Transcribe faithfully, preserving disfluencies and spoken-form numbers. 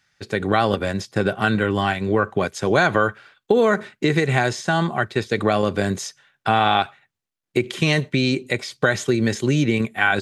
artistic relevance to the underlying work whatsoever, or if it has some artistic relevance, uh, it can't be expressly misleading as